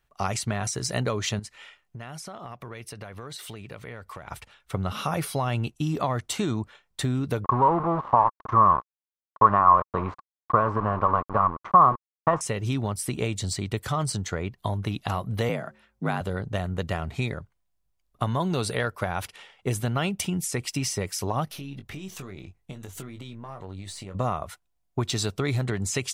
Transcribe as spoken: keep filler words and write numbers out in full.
ice masses, and oceans, NASA operates a diverse fleet of aircraft, from the high-flying E R two to the Global Hawk drone. For now, at least, President-elect Donald Trump has said he wants the agency to concentrate on the out there rather than the down here. Among those aircraft is the nineteen sixty-six Lockheed P three in the three D model you see above, which is a three hundred sixty